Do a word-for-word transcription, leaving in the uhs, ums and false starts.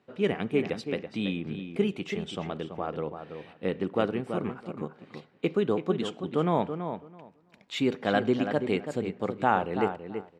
capire anche gli aspetti critici, insomma, del quadro, eh, del quadro informatico, e poi dopo discutono circa la delicatezza di portare le